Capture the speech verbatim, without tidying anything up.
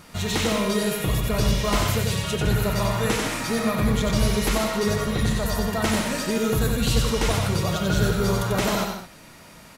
Przecież to jest postraniba, przeżycie bez zabawy. Nie ma w nim żadnego smaku, lepiej niż na spontanie. I rozerwij się chłopaku, ważne żeby odkładać.